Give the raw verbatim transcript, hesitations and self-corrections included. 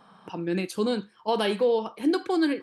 반면에 저는 어 나 이거 핸드폰을